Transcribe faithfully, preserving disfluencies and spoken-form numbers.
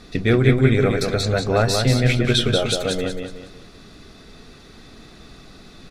тебе урегулировать разногласия между государствами.